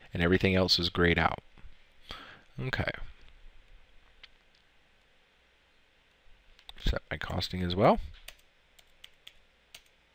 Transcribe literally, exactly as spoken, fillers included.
and everything else is grayed out. Okay. Set my costing as well.